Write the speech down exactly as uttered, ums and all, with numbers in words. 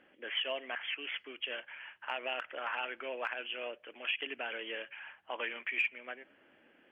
بسیار محسوس بود که هر وقت هرگاه و هر جا مشکلی برای آقایون پیش می اومد